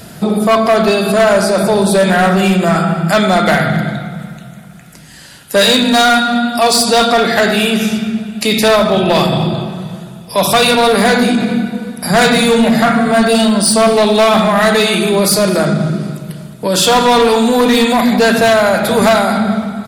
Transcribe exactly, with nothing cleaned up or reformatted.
فقد فاز فوزا عظيما. أما بعد، فإن أصدق الحديث كتاب الله، وخير الهدي هدي محمد صلى الله عليه وسلم، وشر الأمور محدثاتها،